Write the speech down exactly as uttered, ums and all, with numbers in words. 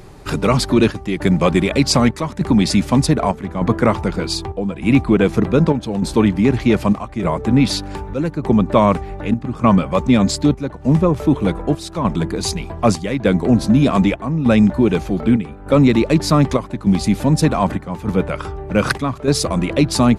Gedragskode geteken wat deur die Uitsaai Klagtekommissie van Suid-Afrika bekragtig is. Onder hierdie kode verbind ons ons tot die weergee van akkurate nuus, billike kommentaar en programme wat nie aanstootlik, onwelvoeglik of skadelik is nie. As jy dink ons nie aan die aanlyn kode voldoen nie, kan jy die Uitsaai Klagtekommissie van Suid-Afrika verwittig. Rig klagtes aan die Uitsaai